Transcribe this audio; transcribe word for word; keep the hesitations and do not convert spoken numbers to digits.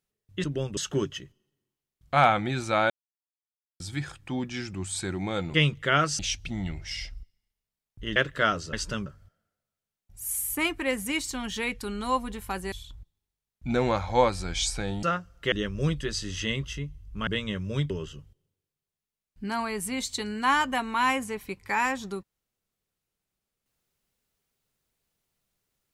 Isso bom, escute. A amizade, as virtudes do ser humano. Quem casa, espinhos. Ele quer casa, mas também. Sempre existe um jeito novo de fazer. Não há rosas sem... Ele é muito exigente, mas bem é muito oso. Não existe nada mais eficaz do